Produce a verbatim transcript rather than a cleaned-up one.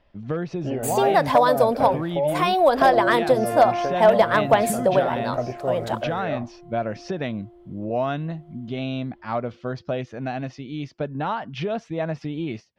新的台湾总统蔡英文，他的两岸政策还有两岸关系的未来呢？委员长 ，Giants that are sitting one game out of first place in the N F C East, but not just the N F C East.